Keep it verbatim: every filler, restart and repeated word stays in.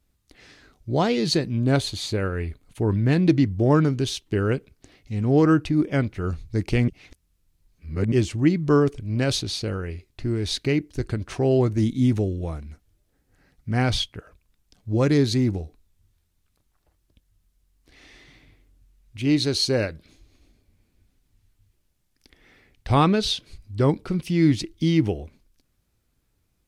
Why is it necessary for men to be born of the Spirit in order to enter the kingdom? But is rebirth necessary to escape the control of the evil one? Master, what is evil? Jesus said, Thomas, don't confuse evil